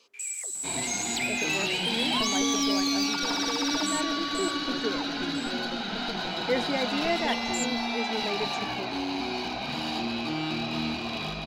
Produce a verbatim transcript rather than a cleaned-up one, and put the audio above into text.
If it works for you, the life of going underground, no matter who could do it. There's the idea that truth is related to truth.